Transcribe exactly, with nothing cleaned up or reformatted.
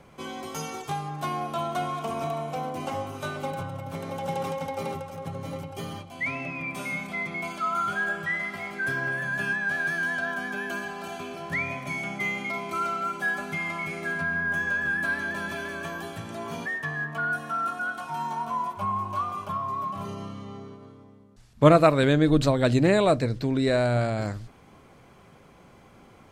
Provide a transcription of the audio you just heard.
Bona tarda, benvinguts al Galliner, la tertúlia